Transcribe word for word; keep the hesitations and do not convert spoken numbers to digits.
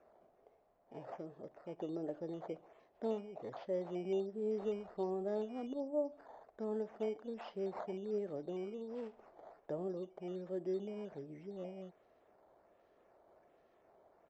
Après, tout le monde la connaissait. Dans cette église au fond d'un hameau, dans le fond clocher se mire dans l'eau, dans l'eau pure d'une rivière.